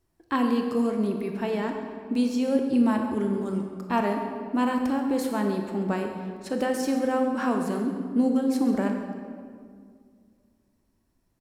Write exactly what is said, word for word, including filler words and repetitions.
आली गौहरनि बिफाया विजियर इमाद उल मुल्क आरो माराठा पेशवानि फंबाय सदाशिवराव भाऊजों मुगल सम्राट।